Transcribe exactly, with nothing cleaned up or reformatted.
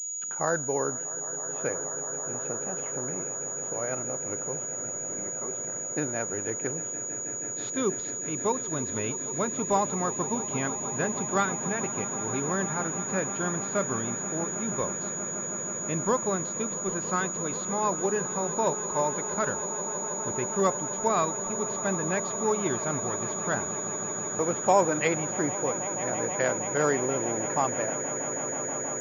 Cardboard sail. And I said, that's for me. So I ended up in a Coast Guard. In the Coast Guard. Isn't that ridiculous? Stoops, a boatswain's mate, went to Baltimore for boot camp, then to Groton, Connecticut, where he learned how to detect German submarines or U-boats. In Brooklyn, Stoops was assigned to a small wooden hull boat called a cutter. With a crew up to twelve, he would spend the next four years on board this craft. It was called an eighty-three foot, and it had very little combat.